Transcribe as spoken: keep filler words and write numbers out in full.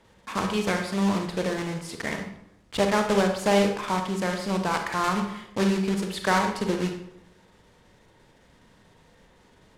Hockey's Arsenal on Twitter and Instagram. Check out the website hockey's arsenal dot com where you can subscribe to the week